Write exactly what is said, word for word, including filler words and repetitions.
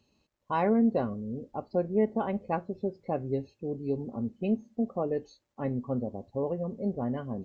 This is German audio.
Hiram Downey absolvierte ein klassisches Klavierstudium am Kingston College, einem Konservatorium in seiner Heimat.